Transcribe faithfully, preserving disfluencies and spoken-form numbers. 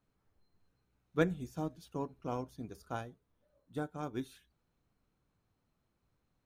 When he saw the storm clouds in the sky, Jaka wished